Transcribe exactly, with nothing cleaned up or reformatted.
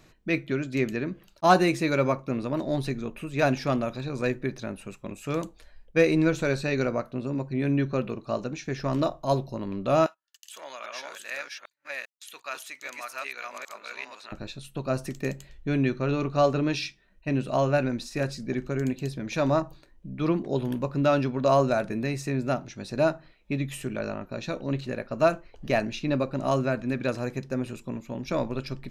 bekliyoruz diyebilirim. A D X'e göre baktığım zaman on sekiz otuz, yani şu anda arkadaşlar zayıf bir trend söz konusu. Ve inverse R S I'ye göre baktığım zaman bakın yönünü yukarı doğru kaldırmış ve şu anda al konumunda. Son olarak şöyle ve stokastik ve M A C D'ye göre arkadaşlar stokastikte yönünü yukarı doğru kaldırmış. Henüz al vermemiş, siyah çizgileri yukarı yönünü kesmemiş ama durum olumlu. Bakın daha önce burada al verdiğinde hissemiz ne yapmış mesela? yedi küsürlerden arkadaşlar on ikilere kadar gelmiş. Yine bakın al verdiğinde biraz hareketlenme söz konusu olmuş ama burada çok